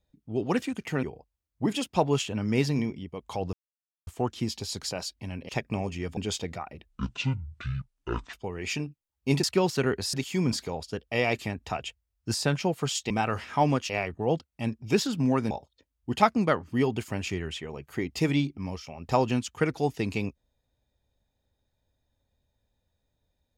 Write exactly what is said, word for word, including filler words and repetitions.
Well, what if you could turn it? We've just published an amazing new ebook called The Four Keys to Success in an Technology of Just a Guide. It's a deep exploration into skills that are the human skills that A I can't touch. The essential for no matter how much A I world, and this is more than all. We're talking about real differentiators here, like creativity, emotional intelligence, critical thinking,